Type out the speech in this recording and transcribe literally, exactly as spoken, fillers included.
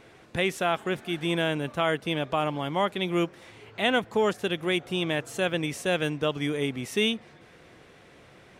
Pesach, Rivki, Dina, and the entire team at Bottom Line Marketing Group. And, of course, to the great team at seventy-seven W A B C.